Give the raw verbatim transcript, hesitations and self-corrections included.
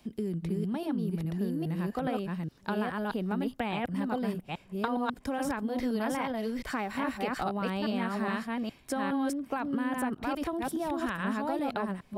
อื่นหรือไม่มีเหมือนเธอนะคะก็เลยเอาละเราเห็นว่ามันแปลกนะคะก็เลยเอาโทรศัพท์มือถือนั่นแหละถ่ายภาพเก็บเอาไว้นะคะจนกลับมาจากทริปท่องเที่ยวค่ะก็เลยเอา